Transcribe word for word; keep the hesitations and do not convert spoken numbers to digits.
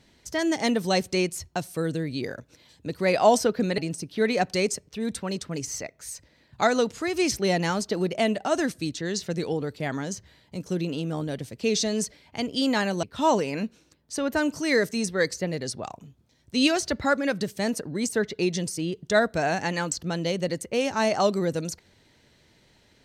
extend the end-of-life dates a further year. McRae also committed to security updates through twenty twenty-six. Arlo previously announced it would end other features for the older cameras, including email notifications and E nine eleven calling, so it's unclear if these were extended as well. The U S Department of Defense Research Agency, DARPA, announced Monday that its A I algorithms